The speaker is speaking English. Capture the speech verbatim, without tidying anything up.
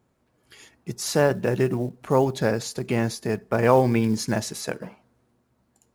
It said that it would protest against it by all means necessary.